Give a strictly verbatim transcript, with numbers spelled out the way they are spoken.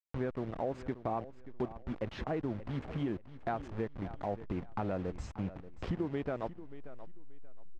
Wertungen ausgefahren und die Entscheidung, die fiel erst wirklich auf den allerletzten Kilometern.